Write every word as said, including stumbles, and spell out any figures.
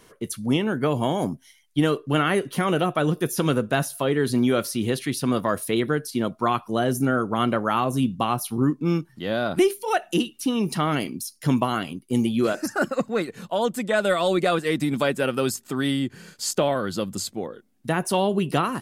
It's win or go home. You know, when I counted up, I looked at some of the best fighters in U F C history, some of our favorites, you know, Brock Lesnar, Ronda Rousey, Bas Rutten. Yeah. They fought eighteen times combined in the U F C. Wait, all together, all we got was eighteen fights out of those three stars of the sport. That's all we got.